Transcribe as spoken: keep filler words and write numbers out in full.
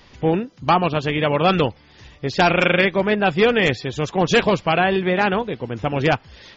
¡Pum! Vamos a seguir abordando esas recomendaciones, esos consejos para el verano, que comenzamos ya